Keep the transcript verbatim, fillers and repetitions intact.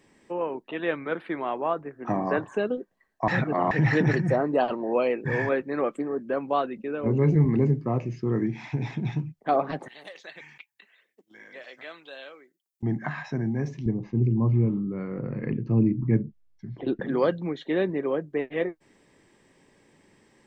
هو وكيليان ميرفي مع بعض في اه المسلسل. اه الفيديوز عندي على الموبايل، هما الاتنين واقفين قدام بعض كده و... لازم لازم تبعت لي الصورة دي. هبعتها لك. جا- جامدة أوي. من احسن الناس اللي مثلت المافيا ال- الايطالي بجد. ال- الواد مشكلة إن الواد بارد